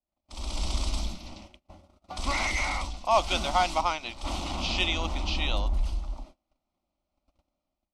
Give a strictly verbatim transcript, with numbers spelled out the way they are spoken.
Oh, good, they're hiding behind a shitty-looking shield.